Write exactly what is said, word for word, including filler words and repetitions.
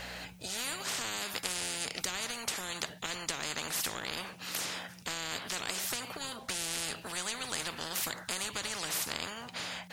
You have a dieting turned undieting story uh, that I think will be really relatable for anybody listening.